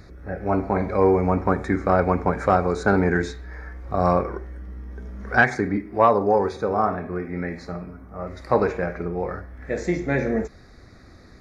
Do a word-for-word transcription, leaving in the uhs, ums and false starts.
at one point zero and one point two five, one point five zero centimeters. Uh, actually, be, while the war was still on, I believe you made some. Uh, it was published after the war. Yeah, these measurements